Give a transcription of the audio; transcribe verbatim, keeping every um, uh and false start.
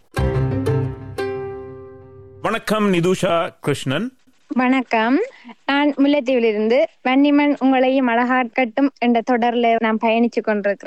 வணக்கம் நிதுஷா கிருஷ்ணன். வணக்கம். நான் முல்லைத்தீவிலிருந்து வன்னிமண் உங்களையும் அழகாக்கட்டும் என்ற தொடர்ல நான் பயணிச்சு கொண்டிருக்கிறேன்.